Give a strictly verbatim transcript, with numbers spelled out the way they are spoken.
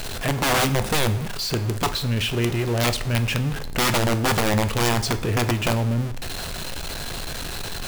"And the right thing," said the vixenish lady last mentioned, girdling a withering glance at the heavy gentleman.